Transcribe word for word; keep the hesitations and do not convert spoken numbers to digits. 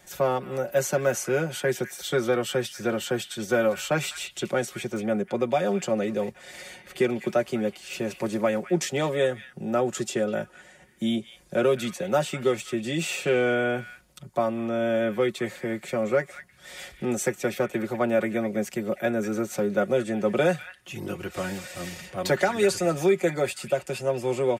S M S-y sześćset trzy zero sześć zero sześć zero sześć. Czy Państwu się te zmiany podobają? Czy one idą w kierunku takim, jak się spodziewają uczniowie, nauczyciele i rodzice? Nasi goście dziś, pan Wojciech Książek, Sekcja Oświaty i Wychowania Regionu Gdańskiego N S Z Z Solidarność. Dzień dobry. Dzień dobry panią. Pan, pan Czekamy jeszcze na dwójkę gości, tak to się nam złożyło